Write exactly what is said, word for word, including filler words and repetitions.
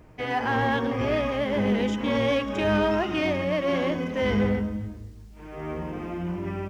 عقلش یک جا گرفته.